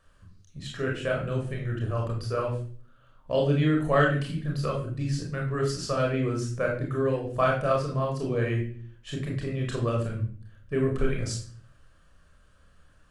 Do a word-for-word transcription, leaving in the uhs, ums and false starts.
He stretched out no finger to help himself. All that he required to keep himself a decent member of society was that the girl, five thousand miles away, should continue to love him. They were putting a